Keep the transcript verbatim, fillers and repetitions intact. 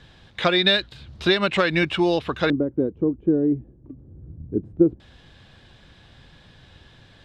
cutting it. Today I'm going to try a new tool for cutting back that choke cherry. It's this